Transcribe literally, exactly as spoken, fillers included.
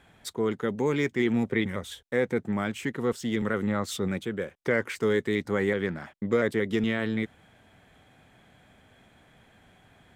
Сколько боли ты ему принес. Этот мальчик во всем равнялся на тебя. Так что это и твоя вина. Батя гениальный.